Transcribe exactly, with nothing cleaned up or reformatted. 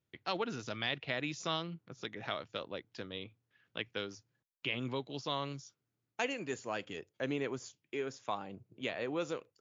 oh, what is this? A Mad Caddy song? That's like how it felt like to me. Like those gang vocal songs. I didn't dislike it. I mean, it was it was fine. Yeah, it wasn't